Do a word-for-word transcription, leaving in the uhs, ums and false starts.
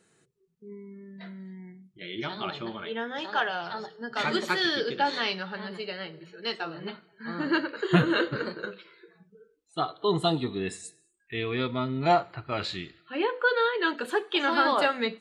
うーん。いや、いらんからしょうがない。いらないから、なんか、打つ、打たないの話じゃないんですよね、多分ね。さあ、トンさんきょくです。えー、親番が高橋。早くない？なんかさっきのハンちゃんめっ